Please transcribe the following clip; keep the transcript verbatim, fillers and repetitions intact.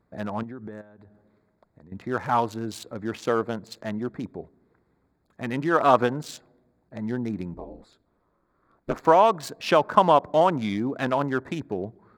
and on your bed, and into your houses of your servants and your people, and into your ovens and your kneading bowls. The frogs shall come up on you and on your people,